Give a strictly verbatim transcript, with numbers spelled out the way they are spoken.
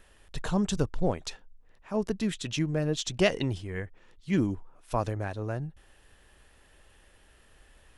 To come to the point, how the deuce did you manage to get in here, you, Father Madeleine?"